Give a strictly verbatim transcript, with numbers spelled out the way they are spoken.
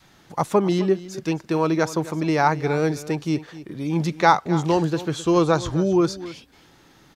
a família, você tem que ter uma ligação familiar grande, você tem que indicar os nomes das pessoas, as ruas.